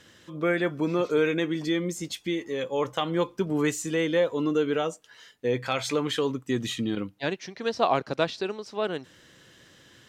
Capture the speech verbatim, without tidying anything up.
Böyle bunu öğrenebileceğimiz hiçbir e, ortam yoktu. Bu vesileyle onu da biraz e, karşılamış olduk diye düşünüyorum. Yani çünkü mesela arkadaşlarımız var hani